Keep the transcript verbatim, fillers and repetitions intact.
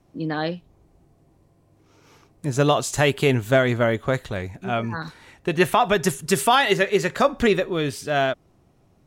you know. There's a lot to take in very, very quickly. Um, yeah. The Defi- but De- Defiant is a, is a company that was uh,